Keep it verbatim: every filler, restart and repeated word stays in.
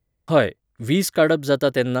हय, वीज काडप जाता तेन्ना